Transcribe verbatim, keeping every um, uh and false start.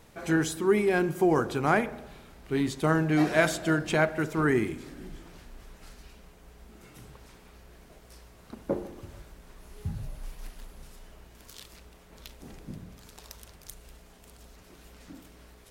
Chapters three and four tonight. Please turn to Esther chapter three.